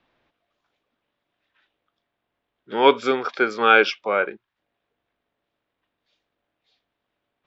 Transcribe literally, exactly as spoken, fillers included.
вот дзынь ты знаешь парень